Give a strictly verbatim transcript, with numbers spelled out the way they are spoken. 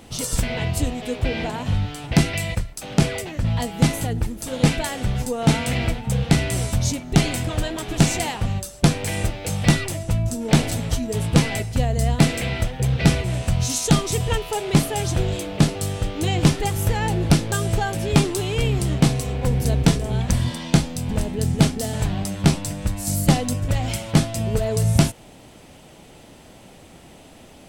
J'ai pris ma tenue de combat. Avec ça ne vous ferez pas le poids. J'ai payé quand même un peu cher pour un truc qui laisse dans la galère. J'ai changé plein de fois de messagerie, mais personne m'a encore dit oui. On t'appellera, blablabla, bla, si ça nous plaît, ouais ouais.